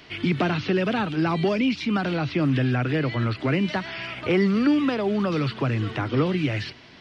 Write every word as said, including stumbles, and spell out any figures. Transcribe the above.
Y para celebrar la buenísima relación del larguero con los cuarenta, el número uno de los cuarenta, Gloria Estefan,